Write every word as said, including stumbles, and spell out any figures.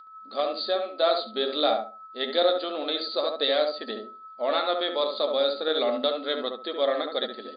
ଘନଶ୍ୟାମ ଦାସ ବିର୍ଲା ଏଗାର ଜୁନ୍ ଉଣେଇଶଶହ ତେୟାଅଶୀ ରେ ଅଣାନବେ ବର୍ଷ ବୟସରେ ଲଣ୍ଡନରେ ମୃତ୍ୟୁବରଣ କରିଥିଲେ।